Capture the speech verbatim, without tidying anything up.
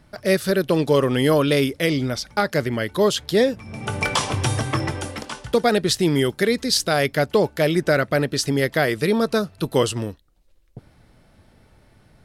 Έφερε τον κορονοϊό, λέει Έλληνας ακαδημαϊκός, και το Πανεπιστήμιο Κρήτης στα εκατό καλύτερα πανεπιστημιακά ιδρύματα του κόσμου.